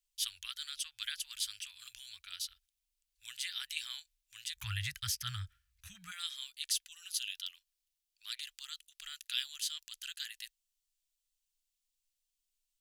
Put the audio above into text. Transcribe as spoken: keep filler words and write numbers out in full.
संपादनाचो बऱ्याच वर्सांचो अणभव म्हाका आसा. म्हणजे आदी हांव म्हणजे कॉलेजीत आसतना खूब वेळा हांव एक स्पूर्ण चलयतालो. मागीर परत उपरांत कांय वर्सां पत्रकारितेंत